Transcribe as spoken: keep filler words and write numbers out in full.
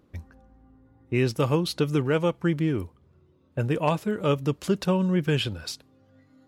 He is the host of the Rev Up Review and the author of The Platoon Revisionist.